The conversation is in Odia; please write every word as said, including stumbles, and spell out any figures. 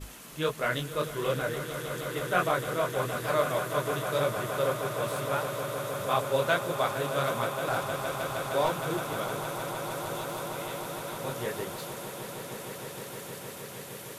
ପ୍ରିୟ ପ୍ରାଣୀଙ୍କ ତୁଳନାରେ ଚିତାବାଘର ପଞ୍ଝାର ନଖଗୁଡ଼ିକର ଭିତରକୁ ପଶିବା ବା ପଦାକୁ ବାହାରିବାର ମାତ୍ରା କମ୍ ହୋଇଥିବା ଦିଆଯାଇଛି।